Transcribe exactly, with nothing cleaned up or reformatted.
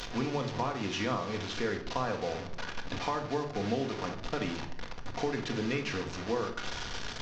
When one's body is young, it is very pliable, and hard work will mold it like putty, according to the nature of the work.